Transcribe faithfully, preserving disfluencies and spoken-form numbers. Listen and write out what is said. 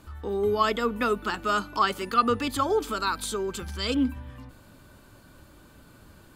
Oh, I don't know, Peppa. I think I'm a bit old for that sort of thing.